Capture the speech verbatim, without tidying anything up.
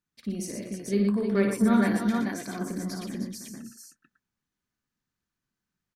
music that incorporates non-styles and instruments.